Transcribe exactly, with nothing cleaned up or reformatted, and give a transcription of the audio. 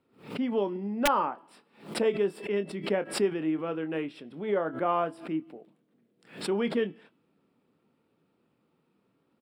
He will not take us into captivity of other nations. We are God's people. So we can